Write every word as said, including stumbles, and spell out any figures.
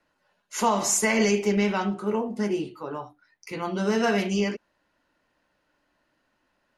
Forse lei temeva ancora un pericolo, che non doveva venirle